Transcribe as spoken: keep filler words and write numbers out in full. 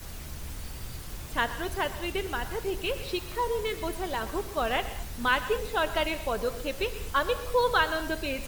ছাত্রছাত্রীদের মাথা থেকে শিক্ষা ঋণের বোঝা লাঘব করার মার্কিন সরকারের পদক্ষেপে আমি খুব আনন্দ পেয়েছি।